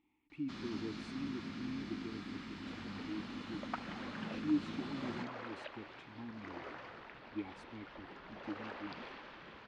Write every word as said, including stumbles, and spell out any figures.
people that seem to be the benefit choose to only respect only the aspect of dignity